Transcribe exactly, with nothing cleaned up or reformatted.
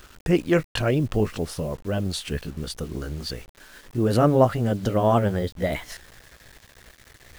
Take your time, Postlethorpe, remonstrated Mister Lindsay, who was unlocking a drawer in his desk.